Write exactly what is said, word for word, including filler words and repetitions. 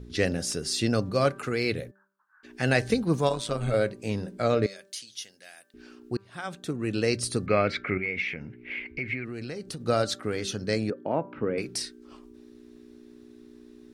Genesis. You know, God created. And I think we've also heard in earlier teaching that we have to relate to God's creation. If you relate to God's creation, then you operate